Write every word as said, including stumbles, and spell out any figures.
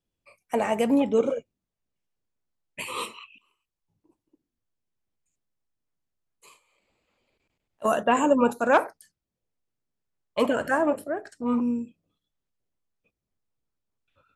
انا عجبني دور. وقتها لما اتفرجت، انت وقتها لما اتفرجت مم.